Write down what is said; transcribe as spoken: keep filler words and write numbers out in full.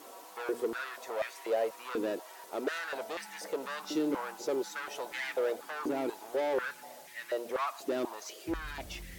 very familiar to us, the idea that a man in a business convention or in some social gathering pulls out his wallet and then drops down this huge